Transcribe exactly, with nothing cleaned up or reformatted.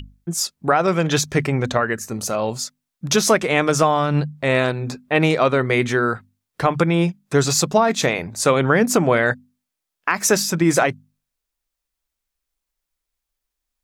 rather than just picking the targets themselves. Just like Amazon and any other major company, there's a supply chain. So in ransomware, access to these I